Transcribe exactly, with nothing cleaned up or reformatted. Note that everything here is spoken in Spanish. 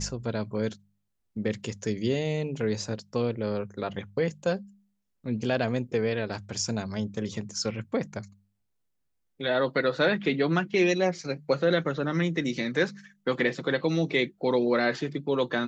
eso para poder ver que estoy bien, revisar todas las respuestas y claramente ver a las personas más inteligentes sus respuestas. Claro, pero sabes que yo más que ver las respuestas de las personas más inteligentes, lo que eso quería como que corroborar si tipo lo que